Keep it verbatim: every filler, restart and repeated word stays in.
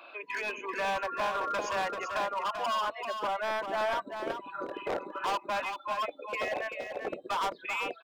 توێژ و لایەنەکان و کەسایەتیەکان و هەمووانی دەتوانن هاوکاری بە عەفری